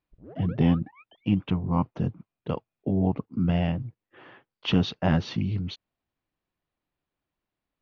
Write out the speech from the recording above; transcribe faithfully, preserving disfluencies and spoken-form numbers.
and then interrupted the old man just as he himself